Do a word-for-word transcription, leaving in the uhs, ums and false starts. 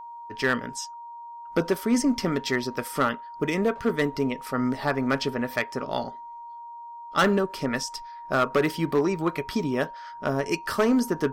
the Germans. But the freezing temperatures at the front would end up preventing it from having much of an effect at all. I'm no chemist, uh, but if you believe Wikipedia, uh, it claims that the